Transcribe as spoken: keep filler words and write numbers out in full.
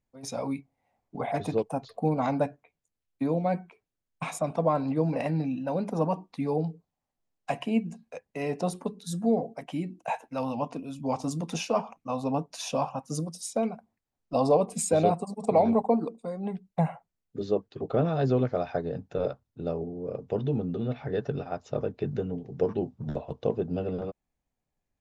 كويسة أوي، وحتّة أنت بالضبط. تكون عندك يومك أحسن طبعًا يوم لإن لو أنت ضبطت يوم أكيد آآ تضبط أسبوع، أكيد هت لو ضبطت الأسبوع هتضبط الشهر، لو ضبطت الشهر هتضبط السَنة، لو ضبطت السَنة بالضبط، هتضبط بالضبط. العمر كلّه، فاهمني؟ بالضبط، وكمان أنا عايز أقول لك على حاجة، أنت لو برضه من ضمن الحاجات اللي هتساعدك جدًا وبرضه باحطها في دماغي إن أنا